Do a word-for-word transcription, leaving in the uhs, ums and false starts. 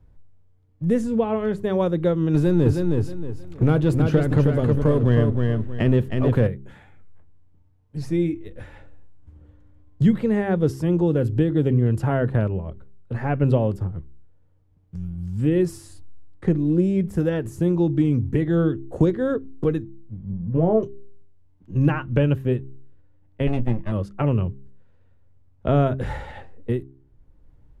This is why I don't understand why the government is in this. In this, in this. Not just the not track just covered by the program. program. And if and okay, if, you see, you can have a single that's bigger than your entire catalog. It happens all the time. This could lead to that single being bigger quicker, but it won't not benefit anything else. I don't know. Uh, it.